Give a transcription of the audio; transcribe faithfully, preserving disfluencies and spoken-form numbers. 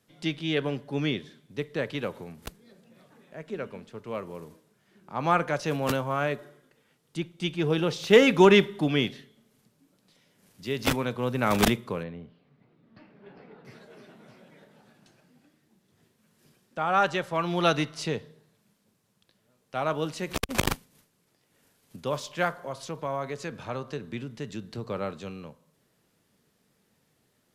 টিকি এবং কুমির দেখতে একই রকম, একই রকম, ছোট আর বড়। আমার কাছে মনে হয় টিকটিকি হইল সেই গরিব কুমির যে জীবনে কোনোদিন আওয়ামী লীগ করেনি। তারা যে ফর্মুলা দিচ্ছে, তারা বলছে কি দশ ট্রাক অস্ত্র পাওয়া গেছে ভারতের বিরুদ্ধে যুদ্ধ করার জন্য।